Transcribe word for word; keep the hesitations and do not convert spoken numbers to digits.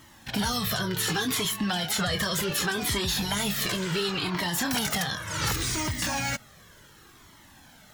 Lauf am zwanzigsten Mai zweitausendzwanzig live in Wien im Gasometer.